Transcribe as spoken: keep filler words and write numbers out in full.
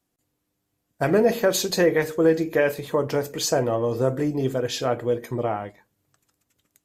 Emlinellodd Strategaeth Weledigaeth y Llywodraeth bresennol o ddyblu nifer y siaradwyr Cymraeg.